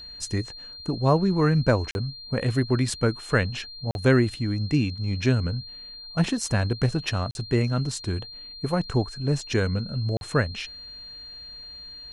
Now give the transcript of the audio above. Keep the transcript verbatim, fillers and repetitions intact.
that while we were in Belgium, where everybody spoke French, while very few indeed knew German, I should stand a better chance of being understood if I talked less German and more French.